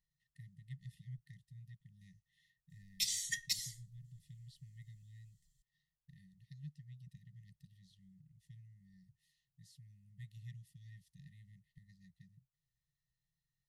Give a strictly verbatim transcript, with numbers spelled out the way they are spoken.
كانت بتجيب افلام الكرتون دي كلها. آه كنت بحب برضه فيلم اسمه ميجا مايند، آه لحد دلوقتي بيجي تقريبا على التلفزيون، وفيلم آه اسمه بيجي هيرو فايف تقريبا، حاجة زي كده.